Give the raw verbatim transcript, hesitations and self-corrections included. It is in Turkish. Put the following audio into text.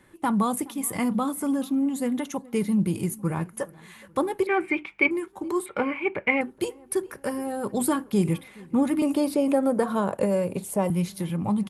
Yani bazı kes, e, bazılarının üzerinde çok derin bir iz bıraktı. Bana biraz Zeki Demirkubuz e, hep e, bir tık e, uzak gelir. Nuri Bilge Ceylan'ı daha e, içselleştiririm. Onu